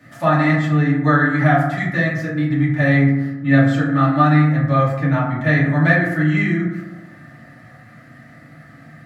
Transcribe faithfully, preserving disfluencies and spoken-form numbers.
financially where you have two things that need to be paid. You have a certain amount of money and both cannot be paid. Or maybe for you,